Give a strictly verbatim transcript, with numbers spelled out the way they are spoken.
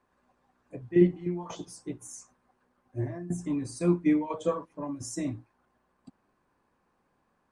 A baby washes its hands in soapy water from a sink.